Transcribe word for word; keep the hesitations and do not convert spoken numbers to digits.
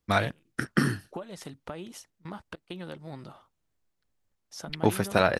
Vale. ¿Cuál es el país más pequeño del mundo? ¿San Uf, esta Marino, la,